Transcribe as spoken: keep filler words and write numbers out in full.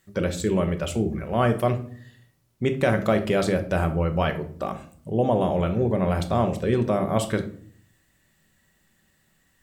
silloin, mitä suuhun laitan. Mitkähän kaikki asiat tähän voi vaikuttaa? Lomalla olen ulkona lähes aamusta iltaan. Askel...